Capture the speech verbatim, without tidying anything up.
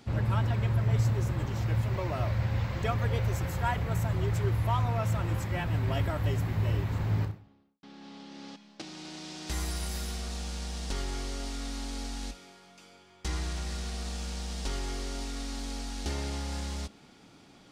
Our contact information is in the description below. And don't forget to subscribe to us on YouTube, follow us on Instagram, and like our Facebook page.